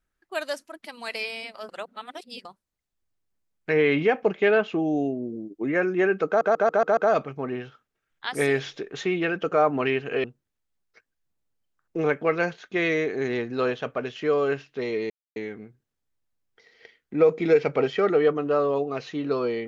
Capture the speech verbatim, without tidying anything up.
¿Recuerdas por qué muere Osbro? Vámonos, hijo. Eh, ya porque era su... Ya, ya le tocaba, ca- ca- ca- ca- ca- pues morir. ¿Ah, sí? Este, sí, ya le tocaba morir. Eh, ¿recuerdas que eh, lo desapareció este... Loki lo desapareció, lo había mandado a un asilo